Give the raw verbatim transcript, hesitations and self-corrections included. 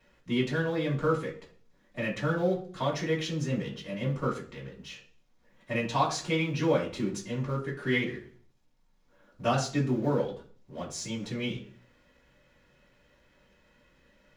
The eternally imperfect, an eternal contradictions image, an imperfect image, an intoxicating joy to its imperfect creator. Thus did the world once seem to me.